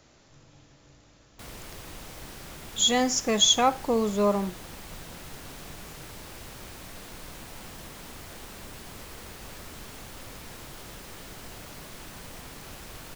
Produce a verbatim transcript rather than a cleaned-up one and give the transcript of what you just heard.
женская шапка узором